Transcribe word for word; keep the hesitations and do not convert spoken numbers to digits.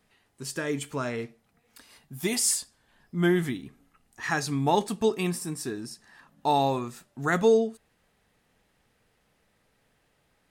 the stage play. This movie has multiple instances of rebel